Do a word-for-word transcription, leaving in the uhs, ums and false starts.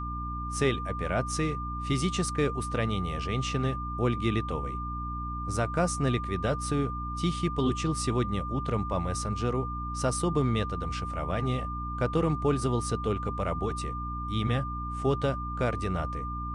Цель операции – физическое устранение женщины Ольги Литовой. Заказ на ликвидацию Тихий получил сегодня утром по мессенджеру с особым методом шифрования, которым пользовался только по работе: имя, фото, координаты.